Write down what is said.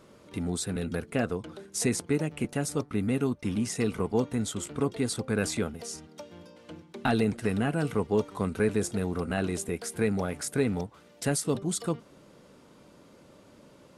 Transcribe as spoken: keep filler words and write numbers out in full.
Optimus en el mercado, se espera que Tesla primero utilice el robot en sus propias operaciones. Al entrenar al robot con redes neuronales de extremo a extremo, Tesla busca